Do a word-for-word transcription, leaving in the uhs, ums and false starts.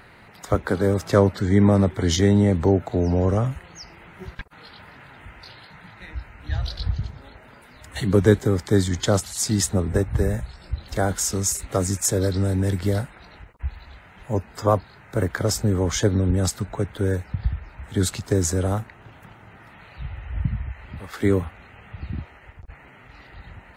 Това къде в тялото ви има напрежение, болка, умора. И бъдете в тези участъци и снабдете тях с тази целебна енергия от това прекрасно и вълшебно място, което е Рилските езера в Рила.